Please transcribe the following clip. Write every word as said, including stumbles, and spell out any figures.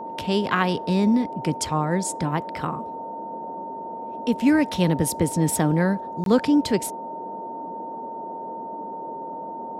K I N guitars dot com. If you're a cannabis business owner looking to expand